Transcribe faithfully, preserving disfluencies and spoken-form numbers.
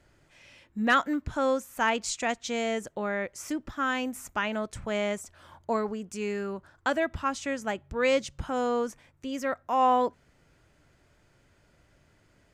mountain pose side stretches or supine spinal twist, or we do other postures like bridge pose. These are all